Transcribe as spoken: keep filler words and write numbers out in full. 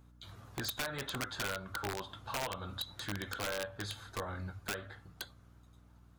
His failure to return caused Parliament to declare his throne vacant.